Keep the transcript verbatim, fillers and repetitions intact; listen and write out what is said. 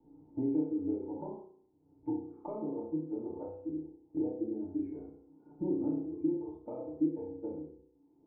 Мне часто задают вопрос, вот в кадры растут цены в России. Я все время отвечаю. Ну, знаете, вот есть Росстат, вот есть официальные